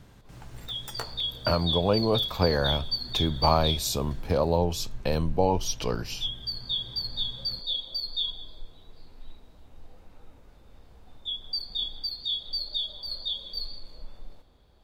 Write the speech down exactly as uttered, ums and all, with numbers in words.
I'm going with Clara to buy some pillows and bolsters.